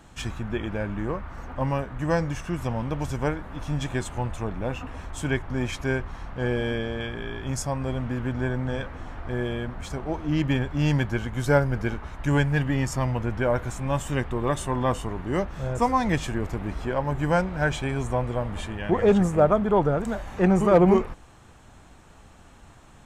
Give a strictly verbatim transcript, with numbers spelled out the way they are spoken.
şekilde ilerliyor. Ama güven düştüğü zaman da bu sefer ikinci kez kontroller, sürekli işte e, insanların birbirlerini e, işte o iyi bir iyi midir, güzel midir, güvenilir bir insan mıdır diye arkasından sürekli olarak sorular soruluyor. Evet. Zaman geçiriyor tabii ki ama güven her şeyi hızlandıran bir şey yani. Bu gerçekten. En hızlılardan biri oldu yani değil mi? En hızlı bu, adamın bu,